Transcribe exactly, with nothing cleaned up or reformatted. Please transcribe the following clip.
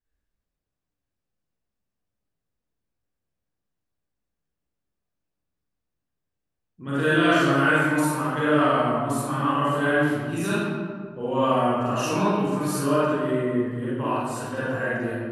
ما تقلقش، انا عارف مصنع كده، مصنع نعرفه يعني في الجيزة. هو بتاع شنط، وفي نفس الوقت بي- بيطبع تيشيرتات، حاجات دي يعني.